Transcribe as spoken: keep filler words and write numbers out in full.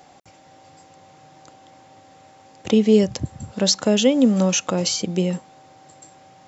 привет расскажи немножко о себе